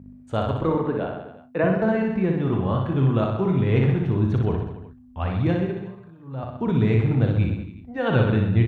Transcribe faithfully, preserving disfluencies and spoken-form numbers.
സഹപ്രവർത്തക രണ്ടായിരത്തി അഞ്ഞൂറ് വാക്കുകളുള്ള ഒരു ലേഖനം ചോദിച്ചപ്പോൾ അയ്യായിരം വാക്കുകളുള്ള ഒരു ലേഖനം നൽകി ഞാൻ അവരെ